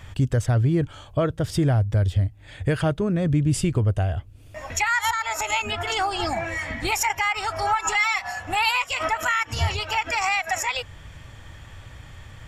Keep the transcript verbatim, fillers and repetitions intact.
की तस्वीर और तफसीलात दर्ज हैं। एक खातून ने बीबीसी को बताया, चार सालों से मैं निकली हुई हूँ। ये सरकारी हुकूमत जो है, मैं एक एक दफा आती हूँ, ये कहते हैं तसल्ली